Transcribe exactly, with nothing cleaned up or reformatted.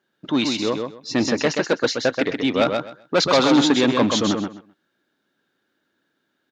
intuïció, sense aquesta capacitat creativa, les coses no serien com són.